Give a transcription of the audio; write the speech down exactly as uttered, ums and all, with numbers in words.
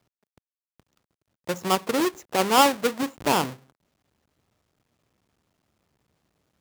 посмотреть канал Дагестан.